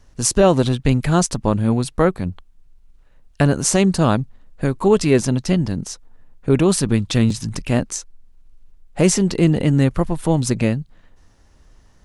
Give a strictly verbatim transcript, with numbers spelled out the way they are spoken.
The spell that had been cast upon her was broken, and at the same time her courtiers and attendants, who had also been changed into cats, hastened in in their proper forms again,